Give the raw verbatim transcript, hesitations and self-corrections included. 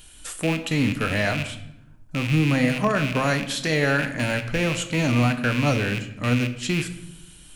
fourteen perhaps, of whom a hard bright stare and a pale skin like her mother's are the chief